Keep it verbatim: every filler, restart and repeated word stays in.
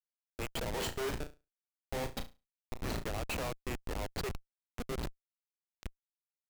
nicht ausbilden und sich anschauen, die hauptsächlich